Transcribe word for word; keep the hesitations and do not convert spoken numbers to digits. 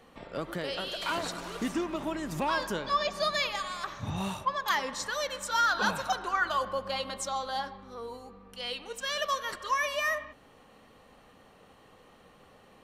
Oké. Okay. Okay. Je doet me gewoon in het water. Oh, sorry, sorry. Uh, kom maar uit. Stel je niet zo aan. Laten we gewoon doorlopen, oké, okay, met z'n allen. Oké, okay. Moeten we helemaal rechtdoor hier?